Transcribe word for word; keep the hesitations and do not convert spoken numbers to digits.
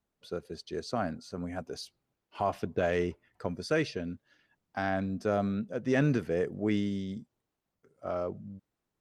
subsurface geoscience. And we had this half a day conversation. And um, at the end of it, we uh,